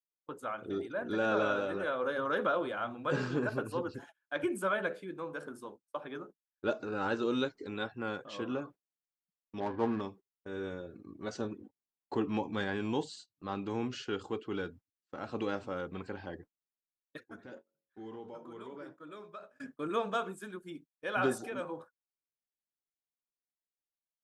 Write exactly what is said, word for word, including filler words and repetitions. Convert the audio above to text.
خد زعلتني، لا انت لا كده لا لا الدنيا لا قري- قريبه قوي يا عم. امال اللي دخل ظابط اكيد زمايلك فيه انهم داخل ظابط، صح كده؟ لا، انا عايز اقول لك ان احنا شله اه. معظمنا، آه، مثلا كل م- يعني النص ما عندهمش اخوات ولاد، فاخدوا اعفاء من غير حاجه. وت... وربع كلهم بي... والربع كلهم بقى كلهم بقى بينزلوا فيه، ايه بز... العسكري اهو.